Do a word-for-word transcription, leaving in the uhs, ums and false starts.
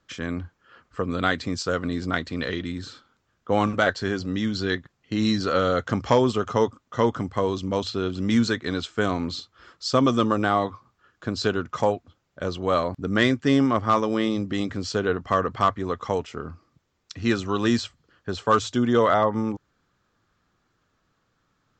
from the nineteen seventies, nineteen eighties. Going back to his music, he's uh, composed or co- co-composed most of his music in his films. Some of them are now considered cult as well. The main theme of Halloween being considered a part of popular culture. He has released his first studio album